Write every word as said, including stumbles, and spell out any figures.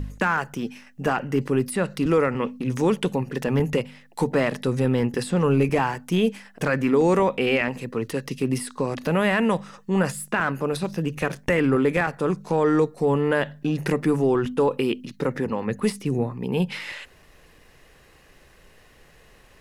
da dei poliziotti. Loro hanno il volto completamente coperto, ovviamente sono legati tra di loro e anche i poliziotti che li scortano, e hanno una stampa, una sorta di cartello legato al collo con il proprio volto e il proprio nome. Questi uomini